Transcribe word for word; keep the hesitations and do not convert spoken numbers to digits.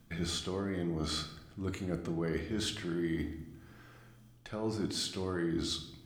historian was looking at the way history tells its stories